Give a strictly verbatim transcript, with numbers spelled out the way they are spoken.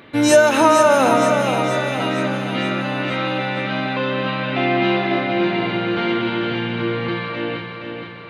Your heart.